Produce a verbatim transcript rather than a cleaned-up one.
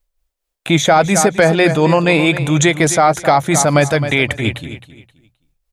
कि शादी से पहले दोनों ने एक दूजे के साथ काफी समय तक डेट भी की।